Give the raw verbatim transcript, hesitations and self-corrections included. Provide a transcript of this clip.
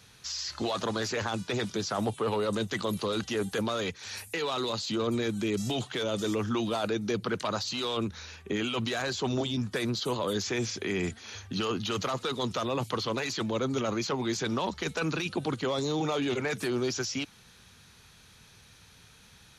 Cuatro meses antes empezamos pues obviamente con todo el tema de evaluaciones, de búsqueda de los lugares, de preparación. Eh, los viajes son muy intensos, a veces eh, yo, yo trato de contarlo a las personas y se mueren de la risa porque dicen, no, qué tan rico porque van en una avioneta, y uno dice, sí,